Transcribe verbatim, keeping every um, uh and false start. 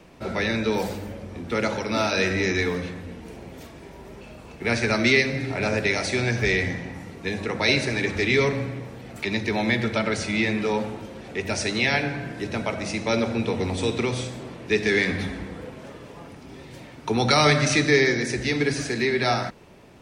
Acompañando en toda la jornada del día de hoy. Gracias también a las delegaciones de, de nuestro país en el exterior, que en este momento están recibiendo esta señal y están participando junto con nosotros de este evento. Como cada veintisiete de septiembre se celebra